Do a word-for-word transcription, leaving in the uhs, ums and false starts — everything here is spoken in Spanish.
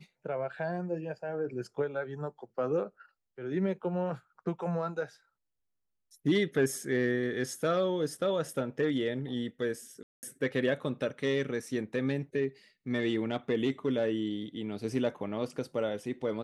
trabajando, ya sabes, la escuela bien ocupado, pero dime cómo, tú cómo andas. Sí, pues eh, he estado, he estado bastante bien y pues te quería contar que recientemente me vi una película y, y no sé si la conozcas para ver si podemos